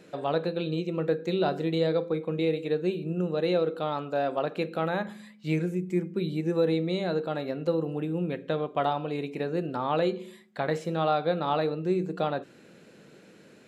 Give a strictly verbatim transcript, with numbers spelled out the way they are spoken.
வழக்குகள் நீதிமன்றத்தில் அதிரடியாக போய்கொண்டே இருக்கிறது. இன்னும் வரை அவருக்கான அந்த வழக்கிற்கான இறுதி தீர்ப்பு இதுவரையுமே அதுக்கான எந்த ஒரு முடிவும் எட்டப்படாமல் இருக்கிறது. நாளை கடைசி நாளாக நாளை வந்து இதுக்கான